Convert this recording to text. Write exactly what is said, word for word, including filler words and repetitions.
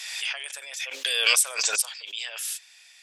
في حاجة تانية تحب مثلا تنصحني بيها في